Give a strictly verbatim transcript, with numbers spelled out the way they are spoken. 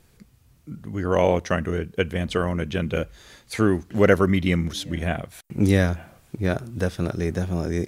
we were all trying to advance our own agenda through whatever mediums we have. Yeah, yeah, definitely, definitely.